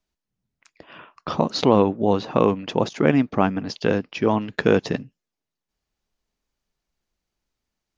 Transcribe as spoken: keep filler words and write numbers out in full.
Cottesloe was home to Australian Prime Minister John Curtin.